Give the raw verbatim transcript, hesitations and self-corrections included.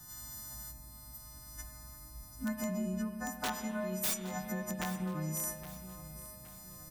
Mae gen i rhywbeth bach yn oed i ddweud i bawb.